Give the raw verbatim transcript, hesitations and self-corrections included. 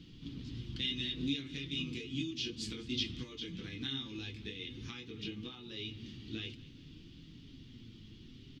And uh, we are having a huge strategic project right now, like the Hydrogen Valley, like